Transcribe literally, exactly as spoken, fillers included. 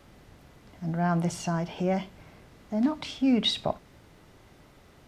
And round this side here, they're not huge spots.